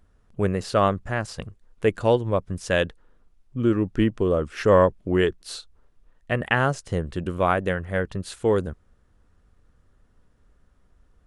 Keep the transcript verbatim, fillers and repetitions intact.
When they saw him passing, they called him up and said, "Little people have sharp wits," and asked him to divide their inheritance for them.